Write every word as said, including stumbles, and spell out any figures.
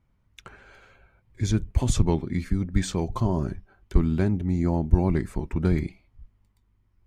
Is it possible, if you'd be so kind, to lend me your brolly for today?